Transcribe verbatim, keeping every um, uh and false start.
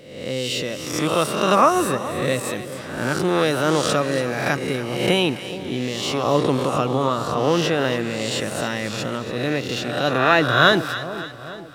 שהצליחו לעשות את הדבר הזה בעצם. אנחנו הזנו עכשיו להקת מוטיין עם שיר האוטו מתוך האלבום האחרון שלהם שיצא בשנה הקודמת שנקרא The Wild Hunt.